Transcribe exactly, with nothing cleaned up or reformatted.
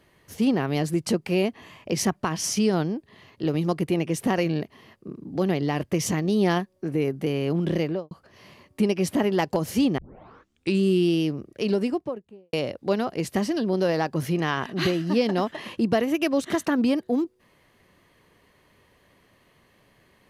Cina, me has dicho que esa pasión, lo mismo que tiene que estar en, bueno, en la artesanía de, de un reloj, tiene que estar en la cocina. Y, y lo digo porque, bueno, estás en el mundo de la cocina de lleno y parece que buscas también un